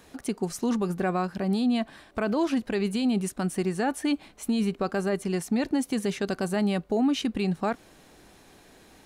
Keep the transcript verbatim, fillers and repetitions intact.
практику в службах здравоохранения, продолжить проведение диспансеризации, снизить показатели смертности за счет оказания помощи при инфаркте.